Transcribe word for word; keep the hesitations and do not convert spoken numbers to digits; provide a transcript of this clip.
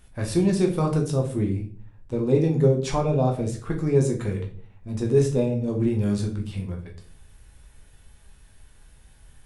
As soon as it felt itself free, the laden goat trotted off as quickly as it could, and to this day nobody knows what became of it.